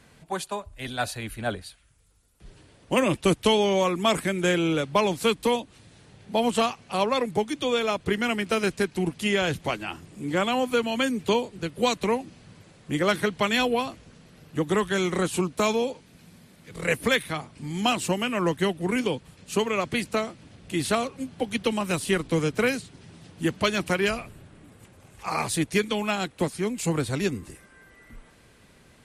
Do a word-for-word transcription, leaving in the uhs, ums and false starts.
Puesto en las semifinales. Bueno, esto es todo al margen del baloncesto. Vamos a hablar un poquito de la primera mitad de este Turquía-España. Ganamos de momento de cuatro. Miguel Ángel Paniagua, yo creo que el resultado refleja más o menos lo que ha ocurrido sobre la pista. Quizás un poquito más de acierto de tres y España estaría asistiendo a una actuación sobresaliente.